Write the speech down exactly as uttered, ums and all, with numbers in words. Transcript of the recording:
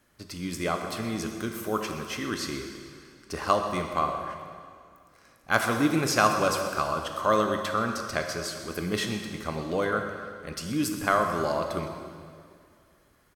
to use the opportunities of good fortune that she received to help the impoverished. After leaving the Southwest for college, Carla returned to Texas with a mission to become a lawyer and to use the power of the law to